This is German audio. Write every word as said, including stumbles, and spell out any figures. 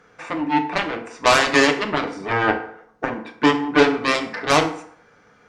die Tannenzweige immer so und binden den Kranz